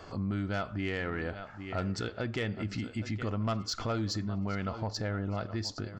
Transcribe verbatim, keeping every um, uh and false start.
and move out the area. And uh, again, if you if you've got a month's closing and we're in a hot area like this, but